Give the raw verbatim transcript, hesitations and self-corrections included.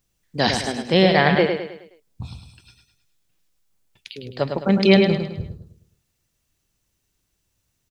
Bastante grande. Yo tampoco entiendo.